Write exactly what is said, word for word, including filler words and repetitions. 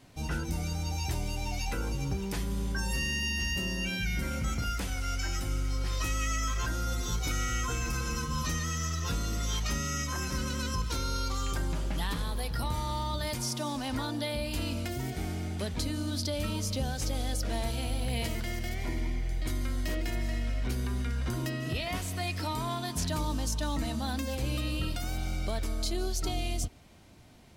Now they call it Stormy Monday, but Tuesday's just as bad. Yes, they call it Stormy, Stormy Monday, but Tuesday's